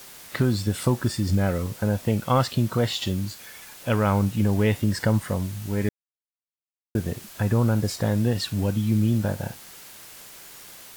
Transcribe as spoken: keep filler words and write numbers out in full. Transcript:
because the focus is narrow. And I think asking questions around, you know, where things come from, where is it? I don't understand this. What do you mean by that?